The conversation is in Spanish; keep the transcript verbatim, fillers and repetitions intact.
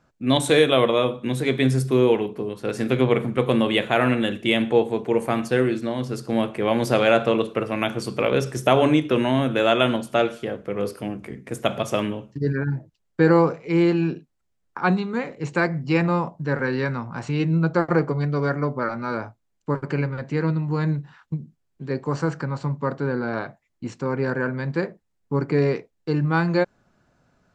No sé, la verdad, no sé qué piensas tú de Boruto. O sea, siento que, por ejemplo, cuando viajaron en el tiempo fue puro fanservice, ¿no? O sea, es como que vamos a ver a todos los personajes otra vez, que está bonito, ¿no? Le da la nostalgia, pero es como que, ¿qué está pasando? Sí, ¿verdad? Pero el anime está lleno de relleno, así no te recomiendo verlo para nada, porque le metieron un buen de cosas que no son parte de la historia realmente, porque el manga